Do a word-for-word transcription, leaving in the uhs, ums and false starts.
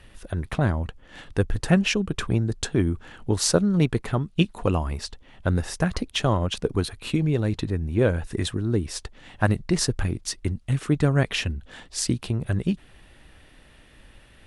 and cloud, the potential between the two will suddenly become equalized, and the static charge that was accumulated in the Earth is released, and it dissipates in every direction, seeking an equal.